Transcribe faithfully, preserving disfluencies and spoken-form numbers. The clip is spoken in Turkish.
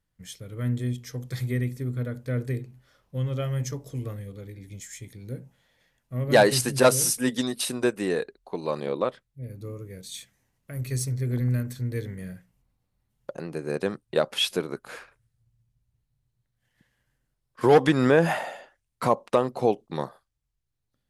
yapmışlar. Bence çok da gerekli bir karakter değil. Ona rağmen çok kullanıyorlar ilginç bir şekilde. Ama ben Ya işte kesinlikle Justice League'in içinde diye kullanıyorlar. evet, doğru gerçi. Ben kesinlikle Green Lantern derim ya. Ben de derim yapıştırdık. Robin mi? Kaptan Colt mu?